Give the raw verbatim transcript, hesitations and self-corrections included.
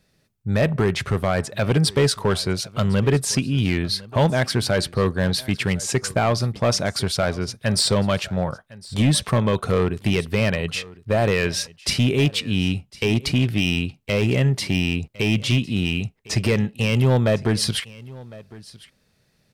MedBridge provides evidence-based courses, unlimited C E Us, home exercise programs featuring six thousand plus exercises, and so much more. Use promo code THEADVANTAGE, that is T H E A T V A N T A G E, to get an annual MedBridge subscription.